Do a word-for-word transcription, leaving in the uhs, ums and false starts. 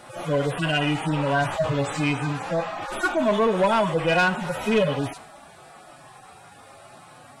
So this might not be seen in the last couple of seasons, but it took him a little while to get onto the field. He's